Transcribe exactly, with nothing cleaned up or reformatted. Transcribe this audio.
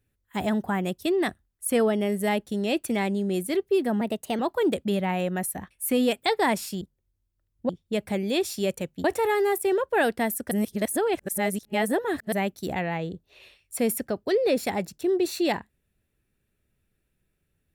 A ‘yan kwanakin nan, sai wannan zakin ya yi tunani mai zurfi game da taimakon da ɓera ya masa, sai ya ɗaga shi, ya kalle shi ya tafi. Wata rana sai mafarauta suka kira sauya ya zama zaki a raye, sai suka kulle shi a jikin bishiya.